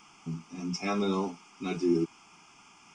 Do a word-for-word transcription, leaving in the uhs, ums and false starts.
and Tamil Nadu.